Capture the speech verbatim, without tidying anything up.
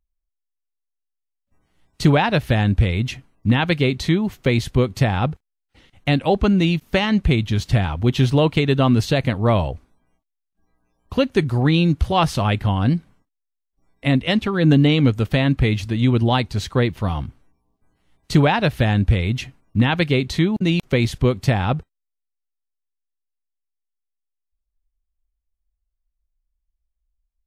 To add a fan page, navigate to Facebook tab and open the Fan Pages tab, which is located on the second row. Click the green plus icon and enter in the name of the fan page that you would like to scrape from. To add a fan page, navigate to the Facebook tab